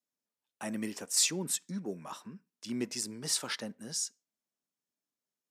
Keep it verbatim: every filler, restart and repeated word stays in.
eine Meditationsübung machen, die mit diesem Missverständnis